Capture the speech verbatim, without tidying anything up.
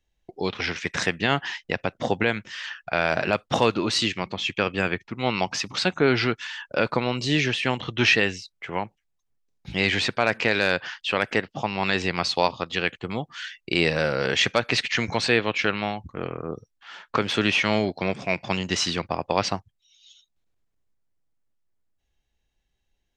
autre, je le fais très bien, il n'y a pas de problème. Euh, la prod aussi, je m'entends super bien avec tout le monde. Donc c'est pour ça que je, euh, comme on dit, je suis entre deux chaises, tu vois. Et je sais pas laquelle, euh, sur laquelle prendre mon aise et m'asseoir directement. Et euh, je sais pas, qu'est-ce que tu me conseilles éventuellement euh, comme solution ou comment prendre, prendre une décision par rapport à ça?